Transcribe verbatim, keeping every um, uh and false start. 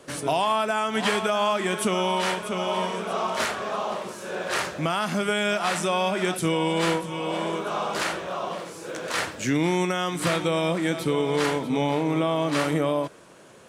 عالم گدای تو، محو عزای تو، جونم فدای تو مولانا یا